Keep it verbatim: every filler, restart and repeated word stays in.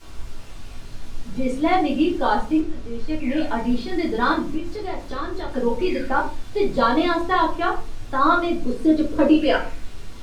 जिसलै मिगी कास्टिंग निर्देशक ने आडीशन दे दरान बिच्च गै चानचक्क रोकी दित्ता ते जाने आस्तै आखेआ तां में गुस्से च फटी पेआ।